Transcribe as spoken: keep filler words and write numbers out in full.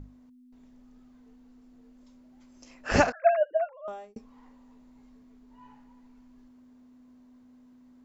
Ха-ха, давай.